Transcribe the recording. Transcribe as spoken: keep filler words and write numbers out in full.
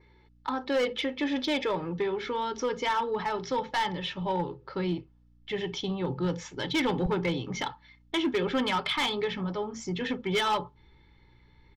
啊，对，就就是这种，比如说做家务还有做饭的时候，可以就是听有歌词的，这种不会被影响。但是比如说你要看一个什么东西，就是比较